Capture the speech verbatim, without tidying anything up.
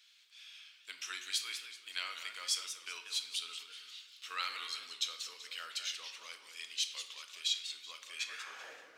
than previously. You know, I think I sort of built some sort of parameters in which I thought the character should operate within. He spoke like this, he moved like this.